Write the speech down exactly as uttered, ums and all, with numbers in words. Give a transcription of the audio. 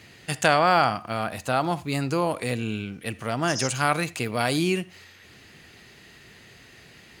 Estaba, uh, estábamos viendo el, el programa de George Harris que va a ir